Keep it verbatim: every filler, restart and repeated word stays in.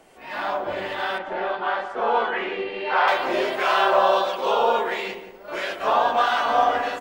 Now when I tell my story, I give God all the glory with all my heart.